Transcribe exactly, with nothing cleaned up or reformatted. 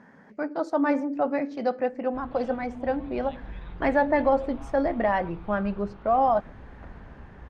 Porque eu sou mais introvertida, eu prefiro uma coisa mais tranquila, mas até gosto de celebrar ali com amigos próximos.